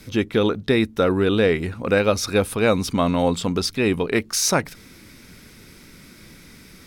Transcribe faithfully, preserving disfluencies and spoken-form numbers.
Logical Data Relay och deras referensmanual som beskriver exakt